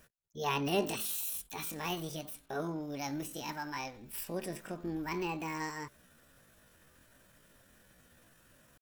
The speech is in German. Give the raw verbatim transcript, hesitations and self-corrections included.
Ja, ne, das, das weiß ich jetzt. Oh, da müsst ihr einfach mal Fotos gucken, wann er da